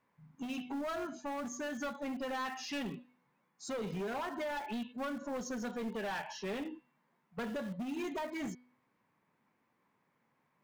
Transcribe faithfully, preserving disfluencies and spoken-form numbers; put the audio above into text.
equal forces of interaction. So here there are equal forces of interaction, but the B that is